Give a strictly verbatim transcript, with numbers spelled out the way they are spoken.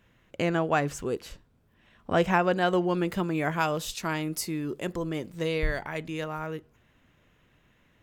and a wife switch. Like, have another woman come in your house trying to implement their ideology,